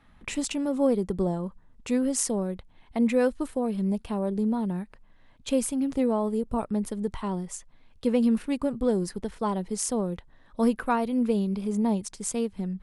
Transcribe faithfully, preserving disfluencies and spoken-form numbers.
Tristram avoided the blow, drew his sword, and drove before him the cowardly monarch, chasing him through all the apartments of the palace, giving him frequent blows with the flat of his sword, while he cried in vain to his knights to save him.